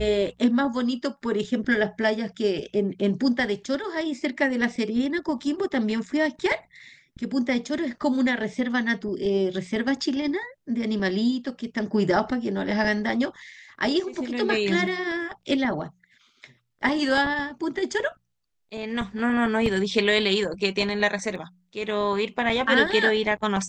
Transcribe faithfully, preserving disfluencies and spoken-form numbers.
eh, es más bonito, por ejemplo, las playas que en, en Punta de Choros, ahí cerca de La Serena, Coquimbo, también fui a esquiar, que Punta de Choros es como una reserva, natu- eh, reserva chilena de animalitos que están cuidados para que no les hagan daño. Ahí es un Sí, sí, lo he poquito más leído. clara el agua. ¿Has ido a Punta de Choros? Eh, no, no, no, no he ido. Dije, lo he leído, que tienen la reserva. Quiero ir para allá, pero quiero Ah, ir a conocer.